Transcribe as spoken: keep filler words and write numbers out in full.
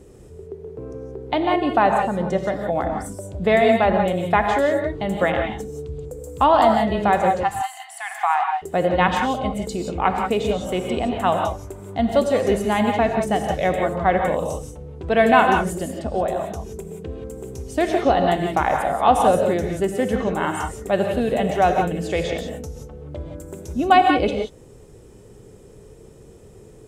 N ninety-fives come in different forms, varying by the manufacturer and brand. All N ninety-fives are tested and certified by the National Institute of Occupational Safety and Health and filter at least ninety-five percent of airborne particles, but are not resistant to oil. Surgical N ninety-fives are also approved as a surgical mask by the Food and Drug Administration. You might be issued